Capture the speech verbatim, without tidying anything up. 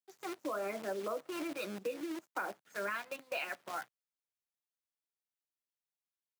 Most employers are located in business parks surrounding the airport.